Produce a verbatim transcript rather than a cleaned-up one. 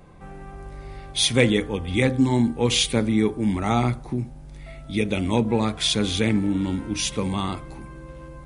Sve je odjednom ostavio u mraku jedan oblak sa zemunom u stomaku.